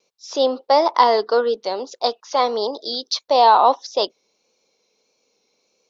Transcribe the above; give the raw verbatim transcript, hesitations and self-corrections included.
Simple algorithms examine each pair of segments.